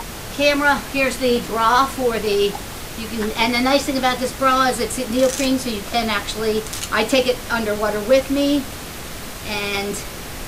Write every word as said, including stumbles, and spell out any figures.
camera. Here's the bra for the, you can, and the nice thing about this bra is it's neoprene, so you can actually, I take it underwater with me, and